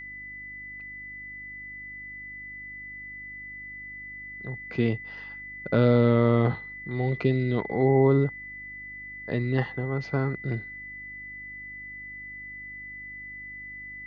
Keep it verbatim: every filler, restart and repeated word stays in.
اوكي. آه ممكن نقول ان احنا مثلا